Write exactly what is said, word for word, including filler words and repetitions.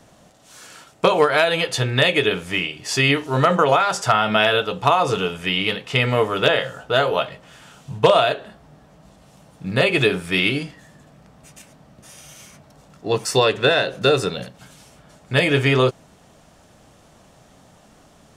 but we're adding it to negative V. See, remember last time I added the positive V and it came over there, that way. But negative V looks like that, doesn't it? Negative V looks